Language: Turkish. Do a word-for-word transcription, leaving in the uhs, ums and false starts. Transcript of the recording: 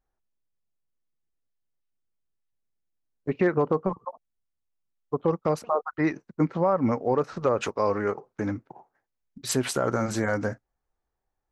Peki rotator, rotator kaslarda bir sıkıntı var mı? Orası daha çok ağrıyor benim bisepslerden ziyade.